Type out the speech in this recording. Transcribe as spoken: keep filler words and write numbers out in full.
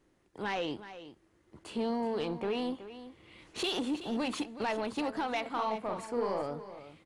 like two and three. She, she, she like when she would come back home from school,